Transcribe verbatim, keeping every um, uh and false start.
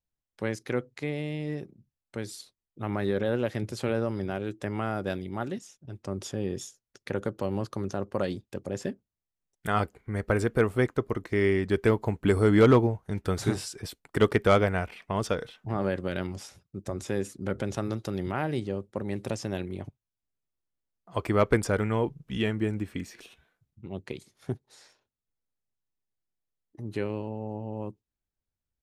Pues creo que, pues, la mayoría de la gente suele dominar el tema de animales, entonces creo que podemos comenzar por ahí, ¿te parece? Ah, me parece perfecto porque yo tengo complejo de biólogo, entonces es- creo que te va a ganar. Vamos a ver. A ver, veremos. Entonces, ve pensando en tu animal y yo por mientras en el mío. Aquí va a pensar uno bien, bien difícil. Ok. Yo